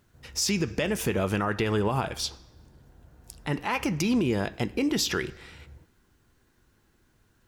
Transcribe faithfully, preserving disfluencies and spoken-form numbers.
see the benefit of in our daily lives. And academia and industry